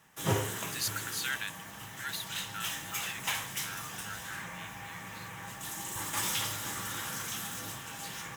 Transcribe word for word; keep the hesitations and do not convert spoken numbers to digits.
Disconcerted, Chris was not pushing for further eight years.